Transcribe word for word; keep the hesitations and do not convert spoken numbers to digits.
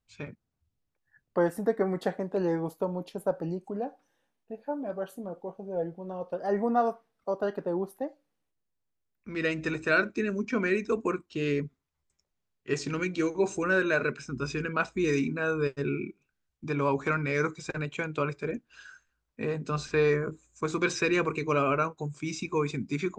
Sí. Pues siento que mucha gente le gustó mucho esa película. Déjame ver si me acuerdo de alguna otra. ¿Alguna o- otra que te guste? Mira, Interestelar tiene mucho mérito porque, eh, si no me equivoco, fue una de las representaciones más fidedignas del- de los agujeros negros que se han hecho en toda la historia. Eh, entonces, fue súper seria porque colaboraron con físicos y científicos